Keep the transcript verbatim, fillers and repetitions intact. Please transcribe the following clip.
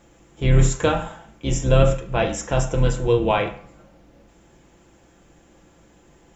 Hiruscar is loved by its customers worldwide.